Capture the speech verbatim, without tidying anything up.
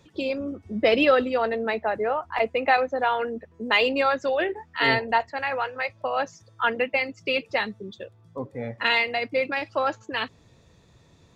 came very early on in my career. I think I was around nine years old, and oh. that's when I won my first under ten state championship. Okay. And I played my first national